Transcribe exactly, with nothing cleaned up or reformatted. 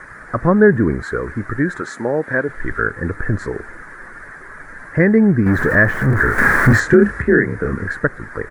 Upon their doing so, he produced a small pad of paper and a pencil. Handing these to Ashton Kirk, he stood peering at them expectantly.